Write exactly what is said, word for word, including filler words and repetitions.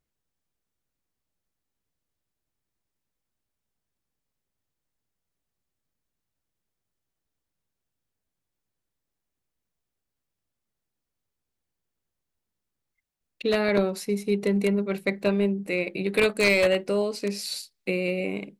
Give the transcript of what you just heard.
Claro, sí, sí, te entiendo perfectamente. Yo creo que de todos es, eh,